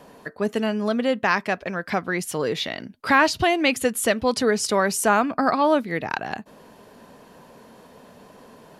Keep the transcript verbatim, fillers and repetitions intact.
with an unlimited backup and recovery solution. CrashPlan makes it simple to restore some or all of your data.